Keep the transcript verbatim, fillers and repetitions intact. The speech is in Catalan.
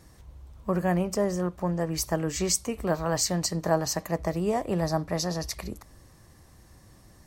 Organitza des del punt de vista logístic les relacions entre la secretaria i les empreses adscrites.